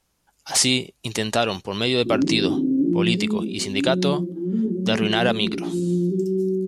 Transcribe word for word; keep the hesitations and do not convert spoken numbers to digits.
Así, intentaron por medio de partidos políticos y sindicatos de arruinar a Micro.